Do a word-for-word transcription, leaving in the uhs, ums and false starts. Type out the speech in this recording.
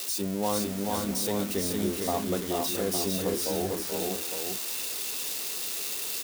線灣灣星徑要搭乜嘢車先去到？